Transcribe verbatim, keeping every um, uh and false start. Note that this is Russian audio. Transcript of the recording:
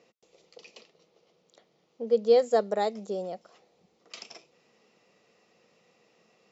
где забрать денег